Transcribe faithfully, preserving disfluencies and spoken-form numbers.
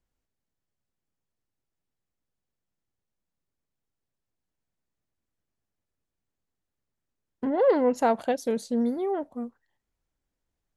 Mmh, ça après, c'est aussi mignon, quoi.